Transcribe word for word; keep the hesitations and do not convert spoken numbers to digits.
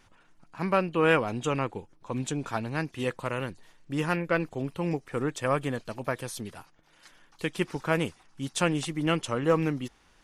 한반도의 완전하고 검증 가능한 비핵화라는 미한 간 공통 목표를 재확인했다고 밝혔습니다. 특히 북한이 이천이십이 년 전례 없는 미